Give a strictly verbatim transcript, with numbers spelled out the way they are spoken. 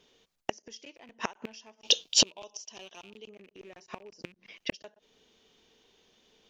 Es besteht eine Partnerschaft zum Ortsteil Ramlingen-Ehlershausen der Stadt